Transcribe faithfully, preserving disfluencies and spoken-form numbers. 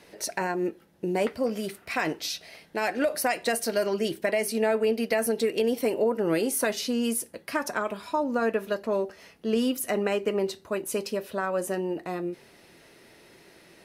Um, maple leaf punch. Now it looks like just a little leaf, but as you know, Wendy doesn't do anything ordinary, so she's cut out a whole load of little leaves and made them into poinsettia flowers. And um,